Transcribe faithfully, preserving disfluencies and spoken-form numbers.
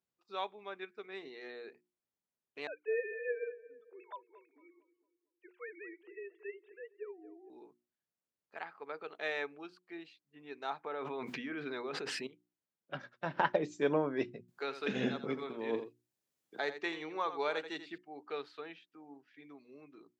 Outros álbuns maneiros também. É... Tem a... Que foi meio que recente, né? Que eu... Caraca, como é que eu... É, músicas de ninar para vampiros, um negócio assim. Isso eu não vi. Canções de ninar para vampiros. Aí tem um agora que é tipo Canções do Fim do Mundo.